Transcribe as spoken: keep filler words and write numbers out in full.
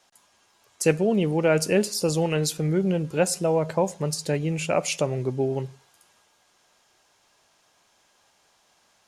Zerboni wurde als ältester Sohn eines vermögenden Breslauer Kaufmanns italienischer Abstammung geboren.